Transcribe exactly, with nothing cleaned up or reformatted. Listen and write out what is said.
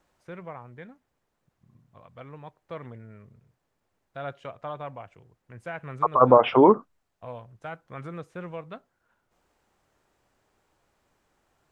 سيرفر عندنا بقالهم اكتر من ثلاث شهور ثلاث اربع شهور من ساعه ما نزلنا اربع شهور اه من ساعه ما نزلنا السيرفر ده.